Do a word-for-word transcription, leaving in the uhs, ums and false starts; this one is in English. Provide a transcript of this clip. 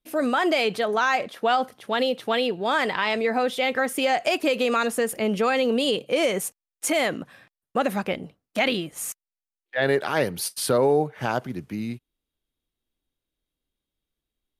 For Monday, July twelfth, twenty twenty-one, I am your host, Jan Garcia, aka Gameonesis, and joining me is Tim motherfucking Gettys. Janet, I am so happy to be